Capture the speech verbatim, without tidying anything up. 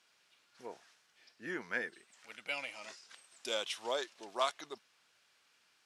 Well, you maybe. With the bounty hunter. That's right. We're rocking the